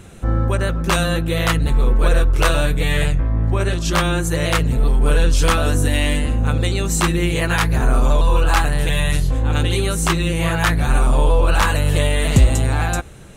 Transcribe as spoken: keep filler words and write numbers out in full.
Where the plug at, nigga, where the plug at? Where the drugs at, nigga, where the drugs at? I'm in your city and I got a whole lot of cash. I'm in your city and I got a whole lot of cash.